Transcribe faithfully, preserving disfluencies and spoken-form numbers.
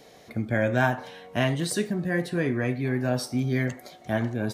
Compare that, and just to compare to a regular Dusty here, and I'm gonna